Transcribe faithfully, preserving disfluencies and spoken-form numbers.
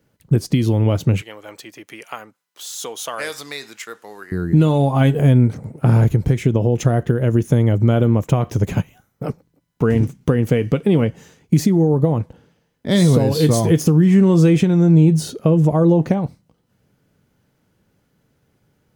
that's diesel in West Michigan with M T T P. I'm so sorry. He hasn't made the trip over here yet. No, I and uh, I can picture the whole tractor, everything. I've met him. I've talked to the guy. brain brain fade. But anyway, you see where we're going. Anyway, so it's so. it's the regionalization and the needs of our locale.